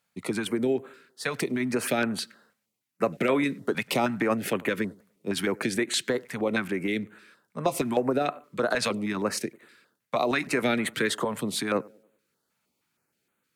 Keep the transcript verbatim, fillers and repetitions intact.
Because as we know, Celtic and Rangers fans, they're brilliant, but they can be unforgiving as well, because they expect to win every game. There's nothing wrong with that, but it is unrealistic. But I like Giovanni's press conference there.